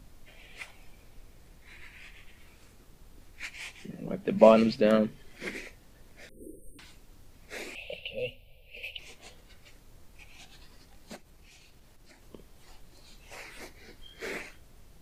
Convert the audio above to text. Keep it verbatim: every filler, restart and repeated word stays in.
Wipe the bottoms down. Okay.